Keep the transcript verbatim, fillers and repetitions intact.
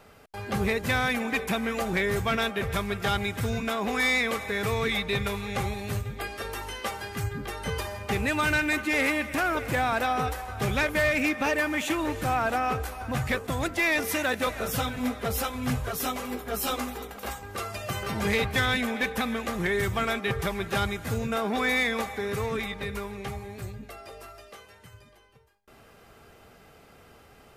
उहे जायूं ॾिठम उहे वण ॾिठम जानी तू न हुए उते रोई ॾिनुम तिन वणन जे हेठां प्यारा तुल वेही भरम शूकारा मुखे तुंहिंजे सिर जो कसम कसम कसम कसम उहे जायूं ॾिठम उहे वण ॾिठम जानी तू न हुए उते रोई ॾिनुम।